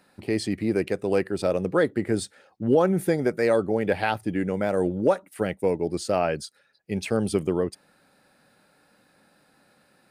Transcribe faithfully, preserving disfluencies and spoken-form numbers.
K C P that get the Lakers out on the break, because one thing that they are going to have to do, no matter what Frank Vogel decides in terms of the rotation,